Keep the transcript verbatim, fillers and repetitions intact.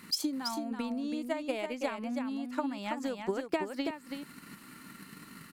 फिनाव बेनि जायगायारि जामुंनि थावनाया जोबोद गाज्रि